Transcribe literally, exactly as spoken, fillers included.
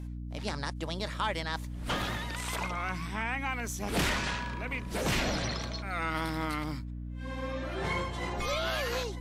Maybe I'm not doing it hard enough. Uh, hang on a second. Let me just... Uh...